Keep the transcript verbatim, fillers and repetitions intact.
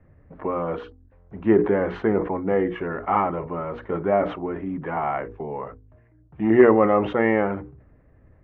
for us to get that sinful nature out of us, because that's what he died for. You hear what I'm saying?